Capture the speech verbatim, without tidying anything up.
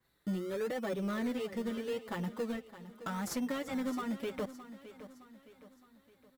നിങ്ങളുടെ വരുമാന രേഖകളിലെ കണക്കുകൾ ആശങ്കാജനകമാണ് കേട്ടോ.